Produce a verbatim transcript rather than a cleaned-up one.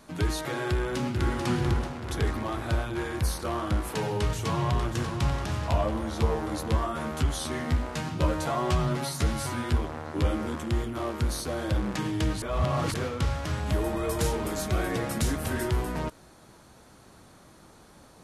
This can do. Take my hand, it's time for trying. I was always blind to see, but time stands still when between us and desire. You will always make me feel